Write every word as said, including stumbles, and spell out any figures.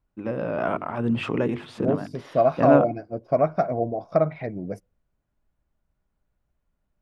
لا عادل مش قليل في السينما بص يعني. الصراحة يعني هو انا أنا اتفرجت، هو مؤخرا حلو بس